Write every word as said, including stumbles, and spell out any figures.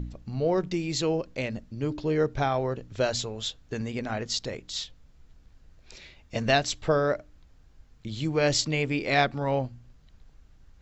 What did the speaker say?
more diesel and nuclear-powered vessels than the United States. And that's per U S Navy Admiral